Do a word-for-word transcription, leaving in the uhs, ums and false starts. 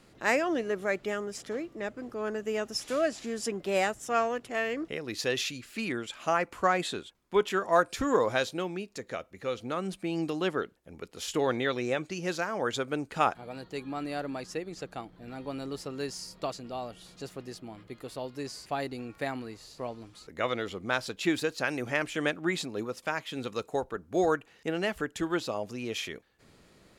I only live right down the street, and I've been going to the other stores using gas all the time. Haley says she fears high prices. Butcher Arturo has no meat to cut because none's being delivered. And with the store nearly empty, his hours have been cut. I'm going to take money out of my savings account, and I'm going to lose at least one thousand dollars just for this month because all this fighting families problems. The governors of Massachusetts and New Hampshire met recently with factions of the corporate board in an effort to resolve the issue.